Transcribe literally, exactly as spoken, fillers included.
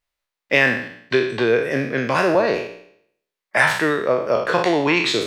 And the, the and, and by the way, after a, a couple of weeks of